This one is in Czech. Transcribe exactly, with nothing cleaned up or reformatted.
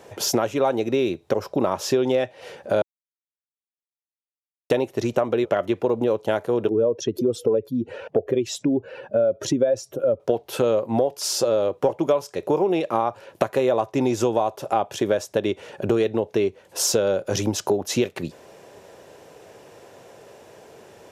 snažila někdy trošku násilně ten, kteří tam byli pravděpodobně od nějakého druhého, třetího století po Kristu, přivést pod moc portugalské koruny a také je latinizovat a přivést tedy do jednoty s římskou církví.